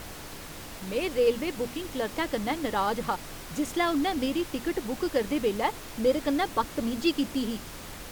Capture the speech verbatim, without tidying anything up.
में railway booking क्लर्कै कन्नै नराज हा जिसलै उ'न्नै मेरी टिकट बुक करदे बेल्लै मेरे कन्नै बदतमीजी कीती ही।